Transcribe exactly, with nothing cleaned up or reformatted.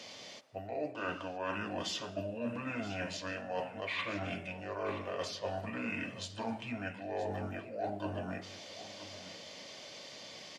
Многое говорилось об углублении взаимоотношений Генеральной Ассамблеи с другими главными органами.